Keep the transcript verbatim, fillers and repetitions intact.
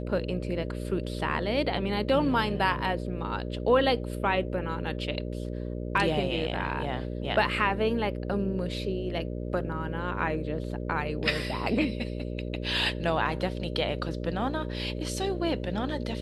put into like fruit salad. I mean, I don't mind that as much. Or like fried banana chips. I yeah, can yeah, do yeah, that. Yeah, yeah. But having like a mushy like banana, I just, I will gag. No, I definitely get it, because banana is so weird. Banana definitely